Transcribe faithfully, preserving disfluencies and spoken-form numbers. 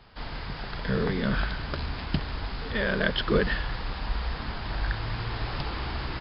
There we are. Yeah, that's good.